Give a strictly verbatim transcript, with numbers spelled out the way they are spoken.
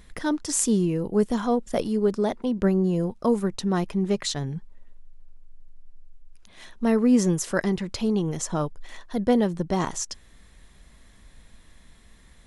come to see you with the hope that you would let me bring you over to my conviction. My reasons for entertaining this hope had been of the best.